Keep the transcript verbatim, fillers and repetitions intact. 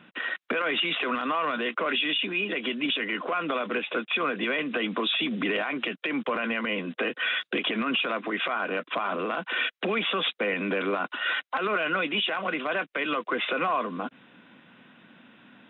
Però esiste una norma del codice civile che dice che quando la prestazione diventa impossibile anche temporaneamente, perché non ce la puoi fare a farla, puoi sospenderla. Allora noi diciamo di fare appello a questa norma.